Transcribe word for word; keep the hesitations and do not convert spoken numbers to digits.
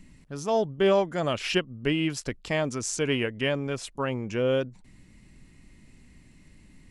Is old Bill gonna ship beeves to Kansas City again this spring, Judd?